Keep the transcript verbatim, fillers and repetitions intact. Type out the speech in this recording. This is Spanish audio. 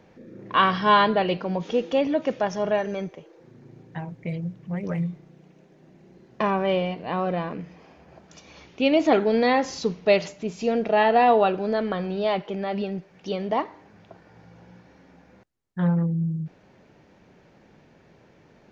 Ajá, ándale, como que, ¿qué es lo que pasó realmente? Ah, ok, muy bueno. A ver, ahora, ¿tienes alguna superstición rara o alguna manía que nadie entienda? Am,